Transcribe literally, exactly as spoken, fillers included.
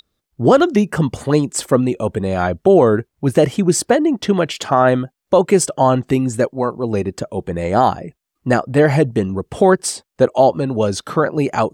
One of the complaints from the OpenAI board was that he was spending too much time focused on things that weren't related to OpenAI. Now, there had been reports that Altman was currently out